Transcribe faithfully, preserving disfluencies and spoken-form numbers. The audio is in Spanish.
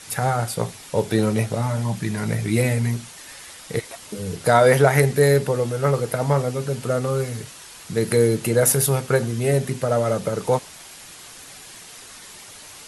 Chazos, opiniones van, opiniones vienen. Eh, Cada vez la gente, por lo menos lo que estábamos hablando temprano, de, de que quiere hacer sus emprendimientos y para abaratar costos.